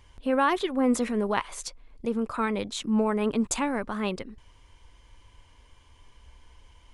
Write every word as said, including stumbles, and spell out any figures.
He arrived at Windsor from the west, leaving carnage, mourning, and terror behind him.